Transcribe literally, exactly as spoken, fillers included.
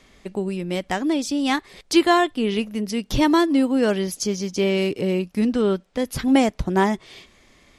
고유메 당내신야 지가기 릭든주 케만 누구요르스 제제 균도 더 창매 도난